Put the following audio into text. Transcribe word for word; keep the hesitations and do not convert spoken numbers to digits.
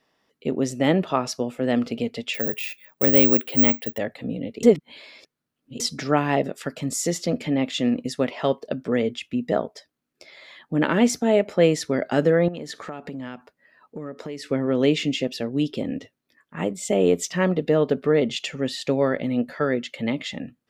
It was then possible for them to get to church where they would connect with their community. This drive for consistent connection is what helped a bridge be built. When I spy a place where othering is cropping up or a place where relationships are weakened, I'd say it's time to build a bridge to restore and encourage connection.